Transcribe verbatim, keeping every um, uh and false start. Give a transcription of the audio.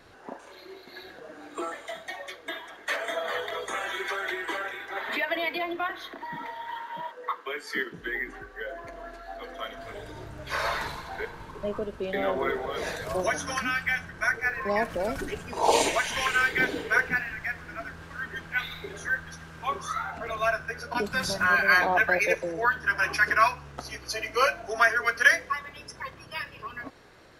Do you have any idea on your bunch? What's your biggest regret of twenty twenty? They go to be you know what it was? What's going on, guys? We're back at it again. Yeah, okay. What's going on, guys? We're back at it again with another quarter review down the dessert. Mister Folks, I've heard a lot of things about this. Uh, I've never ate it before, and I'm going to check it out, see if it's any good. Who am I here with today? Hi, my name's Cartilla. I'm the owner.